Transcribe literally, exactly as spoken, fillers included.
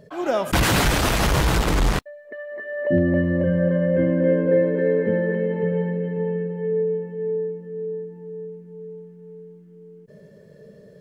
Who the f***?